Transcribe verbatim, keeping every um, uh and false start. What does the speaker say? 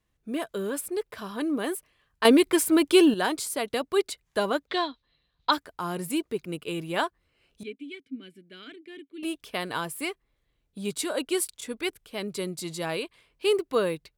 مےٚ ٲس نہٕ کھہن منٛز امہ قٕسمٕکہِ لنچ سیٹ اپٕچ توقع، اکھ عارضی پکنک ایریا ییٚتہ یتھ مزٕ دار گھر کُلی کھین آسہ، یہ چھ أکس چھُپتھ کھین چٮ۪ن چہ جایہ ہٕنٛدۍ پٲٹھۍ!